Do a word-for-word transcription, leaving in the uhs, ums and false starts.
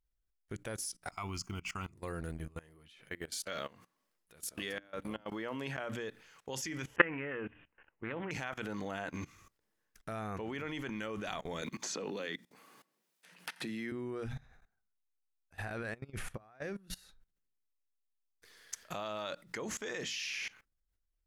But that's, I was going to try and learn a new language, I guess. Oh. That's yeah, no, we only have it. Well, see, the thing is, we only have it in Latin. Um, but we don't even know that one. So, like. Do you have any fives? Uh, go fish.